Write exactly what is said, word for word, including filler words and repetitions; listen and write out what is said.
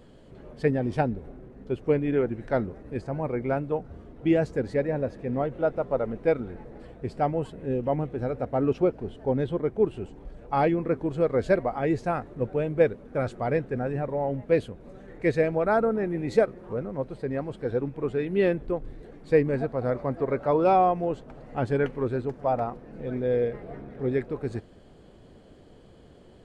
señalizando. Entonces pueden ir a verificarlo. Estamos arreglando vías terciarias a las que no hay plata para meterle. Estamos, eh, vamos a empezar a tapar los huecos con esos recursos. Hay un recurso de reserva, ahí está, lo pueden ver, transparente, nadie ha robado un peso. Que se demoraron en iniciar, bueno, nosotros teníamos que hacer un procedimiento, seis meses para saber cuánto recaudábamos, hacer el proceso para el eh, proyecto que se...